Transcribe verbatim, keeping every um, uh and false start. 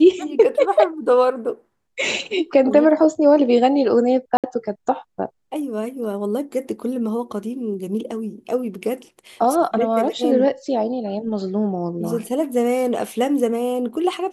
كنت بحب ده برضه. كان والله. تامر حسني هو اللي بيغني الأغنية بتاعته، كانت تحفة. ايوه ايوه والله بجد، كل ما هو قديم جميل قوي قوي بجد. اه، انا مسلسلات ما اعرفش زمان، دلوقتي، يا عيني العيال مظلومة والله. مسلسلات زمان، افلام زمان، كل حاجه